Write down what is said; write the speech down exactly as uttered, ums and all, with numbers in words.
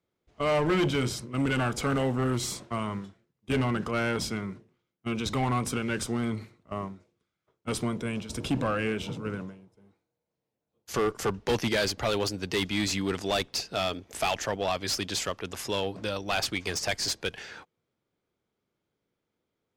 Uh, really just limiting our turnovers, um, getting on the glass, and you know, just going on to the next win. Um, that's one thing, just to keep our edge is really the main thing. For for both of you guys, it probably wasn't the debuts you would have liked. Um, foul trouble obviously disrupted the flow the last week against Texas, but